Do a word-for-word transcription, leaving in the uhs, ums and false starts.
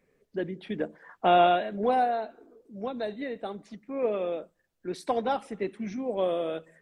d'habitude. Euh, moi, moi, ma vie, elle était un petit peu… Euh, le standard, c'était toujours… Euh,